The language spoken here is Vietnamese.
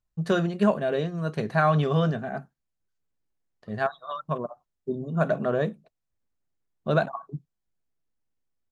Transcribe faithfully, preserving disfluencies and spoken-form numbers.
Chơi với những cái hội nào đấy là thể thao nhiều hơn chẳng hạn, thể thao nhiều hơn hoặc là cùng những hoạt động nào đấy. Với bạn hỏi.